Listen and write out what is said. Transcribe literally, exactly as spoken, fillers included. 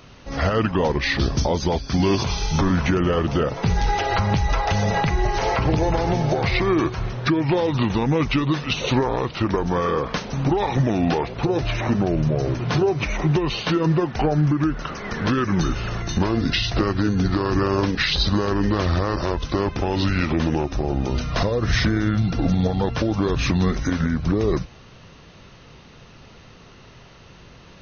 Hər qarışı azadlıq bölgələrdə. Toğananın başı gözəldir dana gedib istirahət eləməyə. Bıraxmırlar, propiskun olmalı. Propiskuda istəyəndə qambirik vermir. Mən istədiyim idarənin işçilərində hər həftə pazı yığımını aparlar. Hər şeyin monopoliyasını eləyiblər.